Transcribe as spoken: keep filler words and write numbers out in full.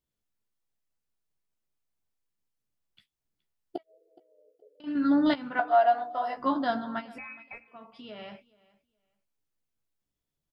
Não lembro agora, não tô recordando, mas qual que é?